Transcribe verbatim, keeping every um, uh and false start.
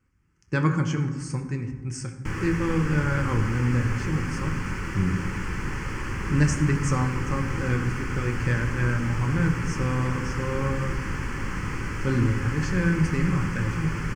Det var kanskje morsomt i nitten sytti for uh, allmenn, det er ikke morsomt. Mm. Nesten litt sånn, sant? Hvis du karikerer Mohammed, så, så, så ler ikke muslimer, det er ikke morsomt.